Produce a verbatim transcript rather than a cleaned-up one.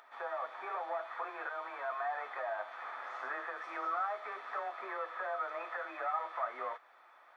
Kilowatt three Romeo America. This is United Tokyo seven Italy Alpha. Your